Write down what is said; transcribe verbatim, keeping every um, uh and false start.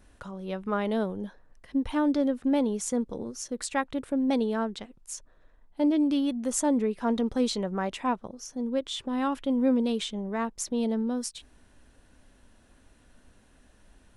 melancholy of mine own, compounded of many simples, extracted from many objects, and indeed the sundry contemplation of my travels, in which my often rumination wraps me in a most